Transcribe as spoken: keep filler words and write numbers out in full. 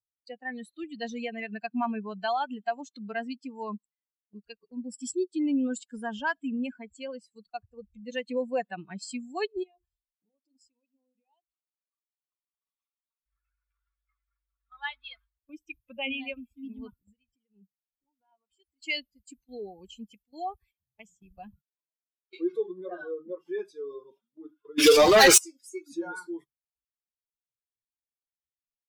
театральную студию, даже я, наверное, как мама его отдала для того, чтобы развить его. Вот как он был стеснительный, немножечко зажатый, и мне хотелось вот как-то вот поддержать его в этом. А сегодня, вот он сегодня лауреат. Молодец. Кустик подарили да, вот, зрителям. Ну да, вообще встречают тепло, очень тепло. Спасибо. По итогу мероприятия будет проведен анализ всеми службами.